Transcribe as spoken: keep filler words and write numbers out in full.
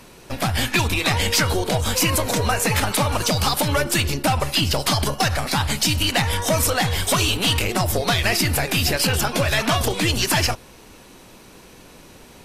六弟嘞是苦多，心中苦闷，谁看穿我的脚踏风软，最紧担我的一脚踏不出万丈山。七弟嘞黄四嘞回忆你给到妩媚来，现在的确是惭愧来，能否与你再相